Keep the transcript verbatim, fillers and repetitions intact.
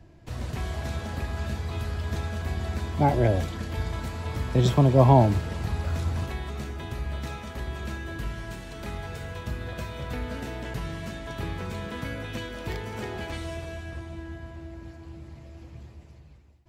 Not really. They just want to go home.